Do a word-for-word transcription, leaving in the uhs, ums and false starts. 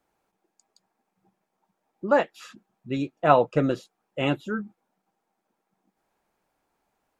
"Let's," the alchemist answered.